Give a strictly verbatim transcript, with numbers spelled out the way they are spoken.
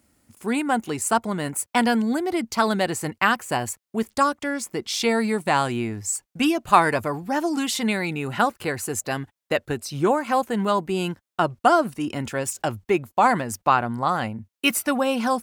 free monthly supplements, and unlimited telemedicine access with doctors that share your values. Be a part of a revolutionary new healthcare system that puts your health and well-being above the interests of Big Pharma's bottom line. It's the way health